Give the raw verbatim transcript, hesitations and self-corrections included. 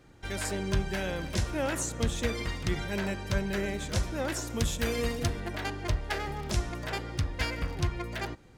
کسی میدم که دست باشه پیرهن تنش اطلس باشه